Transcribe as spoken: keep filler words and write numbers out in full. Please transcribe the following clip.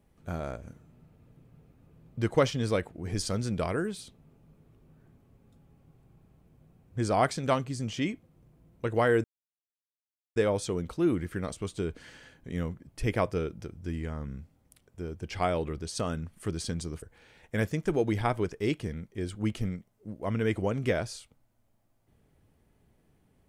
uh, the question is like his sons and daughters, his oxen, donkeys, and sheep. Like, why are they also include if you're not supposed to, you know, take out the the the um the the child or the son for the sins of the. And I think that what we have with Achan is we can. I'm going to make one guess.